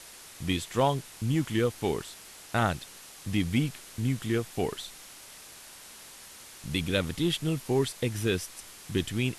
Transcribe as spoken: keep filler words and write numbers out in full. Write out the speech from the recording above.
the strong nuclear force and the weak nuclear force. The gravitational force exists between